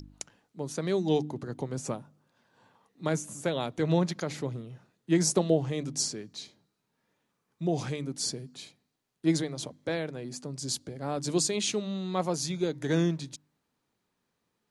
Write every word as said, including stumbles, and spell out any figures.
Bom, você é meio louco para começar. Mas, sei lá, tem um monte de cachorrinho. E eles estão morrendo de sede. Morrendo de sede. E eles vêm na sua perna e estão desesperados. E você enche uma vasilha grande de